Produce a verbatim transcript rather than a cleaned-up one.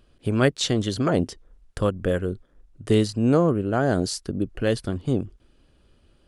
He might change his mind, thought Beryl. There is no reliance to be placed on him.